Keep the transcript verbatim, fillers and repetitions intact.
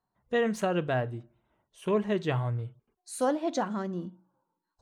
بریم سر بعدی. صلح جهانی. صلح جهانی.